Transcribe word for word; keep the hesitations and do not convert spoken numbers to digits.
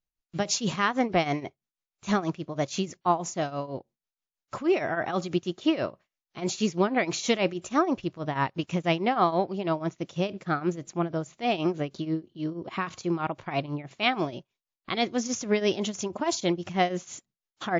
but she hasn't been telling people that she's also queer or L G B T Q. And she's wondering, should I be telling people that? Because I know, you know, once the kid comes, it's one of those things, like you you have to model pride in your family. And it was just a really interesting question because her